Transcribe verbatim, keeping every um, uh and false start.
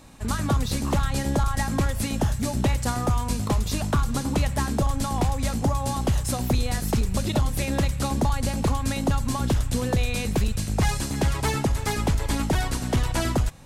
My mom, she crying, Lord have mercy, you better run. Come, she ask, but wait, I don't know how you grow up. So fiasco, but you don't see liquor, boy, them coming up much too lazy.